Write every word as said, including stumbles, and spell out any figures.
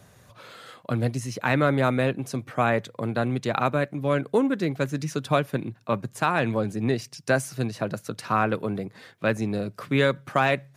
Und wenn die sich einmal im Jahr melden zum Pride und dann mit dir arbeiten wollen, unbedingt, weil sie dich so toll finden, aber bezahlen wollen sie nicht. Das finde ich halt das totale Unding, weil sie eine Queer Pride